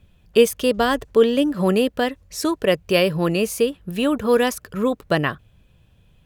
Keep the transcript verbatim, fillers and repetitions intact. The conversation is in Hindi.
इसके बाद पुल्लिंग होने पर सु प्रत्यय होने से व्यूढोरस्कः रूप बना।